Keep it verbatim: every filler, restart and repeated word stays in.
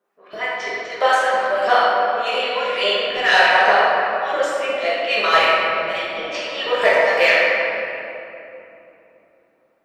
वह चिपचिपा सा धुआं था, मेरी ओर रेंग कर आ रहा था और उससे डर के मारे मैं पीछे की ओर हटता गया।